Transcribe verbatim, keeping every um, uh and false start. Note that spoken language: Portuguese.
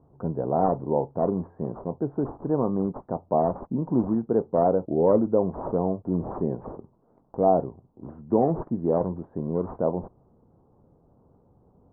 o candelabro, o altar, o incenso. Uma pessoa extremamente capaz, inclusive prepara o óleo da unção do incenso. Claro, os dons que vieram do Senhor estavam